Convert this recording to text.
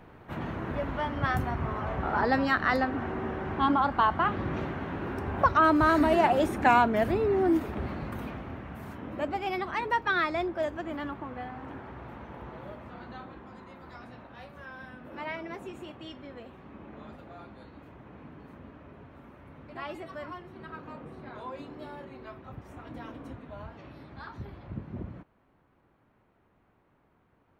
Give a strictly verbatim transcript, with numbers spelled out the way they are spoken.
Yan ba mama mo? Oh, alam niya, alam. Mama or papa? Baka mamaya is scammer yun. Dapat ba tinanong, ano ba pangalan ko? Dapat ba tinanong kung gano'n? Marami naman C C T V eh. Tayo sa pun. Nakakaps siya. Oo, yun nga rin. Nakakaps, naka-jacket siya, diba?